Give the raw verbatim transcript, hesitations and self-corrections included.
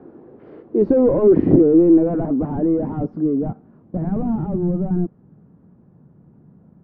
isagoo oo sheegay naga dhex baxay xaaskayga waxyaabaha aad wadaan